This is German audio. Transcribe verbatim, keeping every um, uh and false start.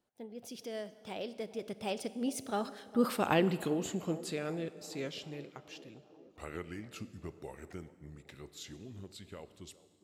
Dann wird sich der, Teil, der, der Teilzeitmissbrauch durch vor allem die großen Konzerne sehr schnell abstellen. Parallel zur überbordenden Migration hat sich auch das